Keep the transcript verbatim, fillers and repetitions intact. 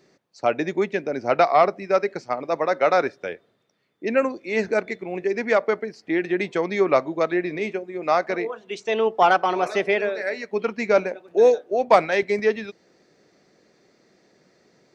ਸਾਡੇ ਦੀ ਕੋਈ ਚਿੰਤਾ नहीं, साडा आड़ती दा ते किसान दा बड़ा गाढ़ा रिश्ता है। इन्हां नूं इस करके कानून चाहिए भी आपे अपनी स्टेट जिहड़ी चाहुंदी ओह लागू कर ले, जिहड़ी नहीं चाहुंदी ओह ना करे। उस रिश्ते नूं पाड़ा पाउण वास्ते फिर है ये कुदरती गल है, ओह ओह बहाना ये कहंदी है जी